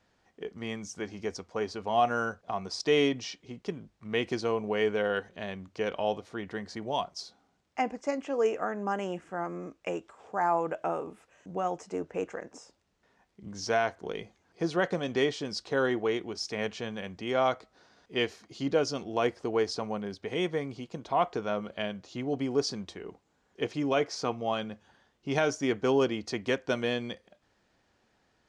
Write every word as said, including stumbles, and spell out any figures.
It means that he gets a place of honor on the stage. He can make his own way there and get all the free drinks he wants. And potentially earn money from a crowd of well-to-do patrons. Exactly. His recommendations carry weight with Stanchion and Deoch. If he doesn't like the way someone is behaving, he can talk to them and he will be listened to. If he likes someone, he has the ability to get them in